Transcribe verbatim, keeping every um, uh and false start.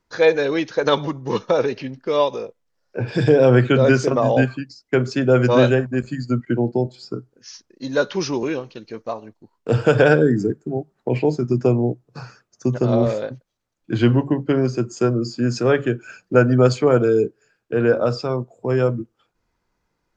traîne, euh, oui, il traîne un bout de bois avec une corde. Avec le C'est vrai que c'est dessin marrant. d'Idéfix, comme s'il avait Ouais. déjà Idéfix depuis longtemps, tu sais. C'est- Il l'a toujours eu, hein, quelque part, du coup. Exactement. Franchement, c'est totalement, c'est Ah totalement ouais. fou. J'ai beaucoup aimé cette scène aussi. Et c'est vrai que l'animation, elle est, elle est assez incroyable.